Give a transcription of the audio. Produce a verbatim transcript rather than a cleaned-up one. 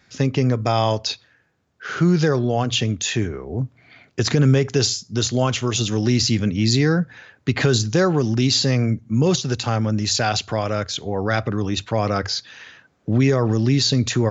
thinking about who they're launching to, it's going to make this this launch versus release even easier, because they're releasing most of the time on these SaaS products or rapid release products. We are releasing to